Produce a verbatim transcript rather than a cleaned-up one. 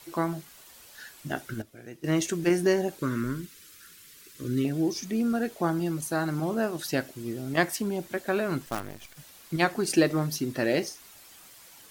реклама. Да, направете нещо без да е реклама. Не е лошо да има реклами, ама сега не мога да е във всяко видео. Някакси ми е прекалено това нещо. Някой следвам с интерес,